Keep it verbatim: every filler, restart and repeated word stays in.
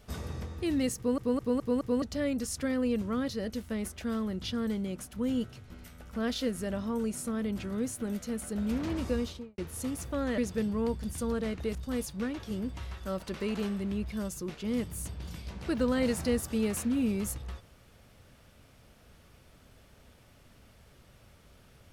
In this bullet, bullet, bullet, bullet, bulletined Australian writer to face trial in China next week. Clashes at a holy site in Jerusalem tests a newly negotiated ceasefire. Brisbane Roar consolidate best place ranking after beating the Newcastle Jets. With the latest S B S News,